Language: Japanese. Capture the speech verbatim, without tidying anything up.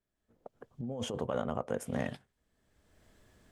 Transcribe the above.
猛暑とかじゃなかったですね。